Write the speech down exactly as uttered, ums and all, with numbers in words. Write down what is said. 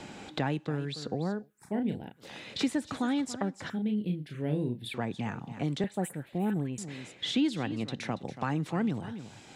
diapers, or formula. She says clients are coming in droves right now, and just like her families, she's running into trouble buying formula.